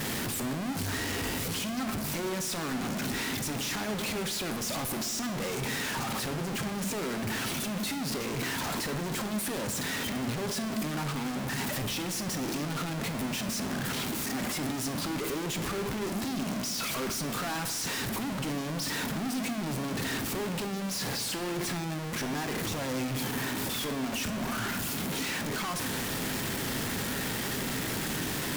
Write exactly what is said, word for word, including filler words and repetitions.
From Camp A S R M is a child care service offered Sunday, October the twenty-third, through Tuesday, October the twenty-fifth, in Hilton, Anaheim, adjacent to the Anaheim Convention Center. Activities include age-appropriate themes, arts and crafts, group games, music and movement, board games, story time, dramatic play, and much more. The cost